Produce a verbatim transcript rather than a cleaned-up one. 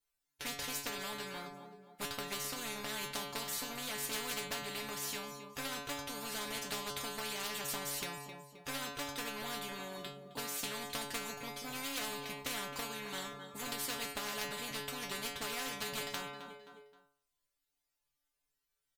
Puis triste le lendemain. Votre vaisseau humain est encore soumis à ces hauts et les bas de l'émotion. Peu importe où vous en êtes dans votre voyage ascension. Peu importe le moins du monde. Aussi longtemps que vous continuez à occuper un corps humain, vous ne serez pas à l'abri de touches de nettoyage de guérison.